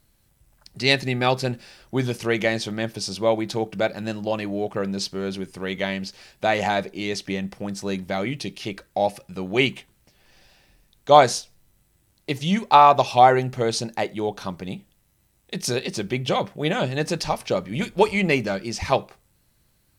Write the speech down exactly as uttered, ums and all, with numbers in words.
D'Anthony Melton with the three games for Memphis as well, we talked about, and then Lonnie Walker and the Spurs with three games. They have E S P N Points League value to kick off the week. Guys, if you are the hiring person at your company, it's a it's a big job, we know, and it's a tough job. You, what you need, though, is help.